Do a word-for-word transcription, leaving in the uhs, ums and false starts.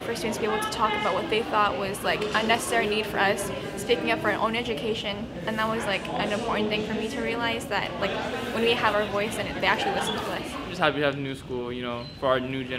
For students to be able to talk about what they thought was like a necessary need for us, speaking up for our own education, and that was like an important thing for me to realize that like when we have our voice and they actually listen to us. I'm just happy to have new school, you know, for our new generation.